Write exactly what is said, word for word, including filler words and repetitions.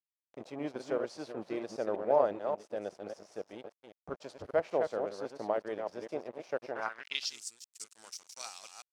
Continue the services from Data Center one in Stennis, Mississippi. Purchase professional services to migrate existing infrastructure and applications to a commercial cloud.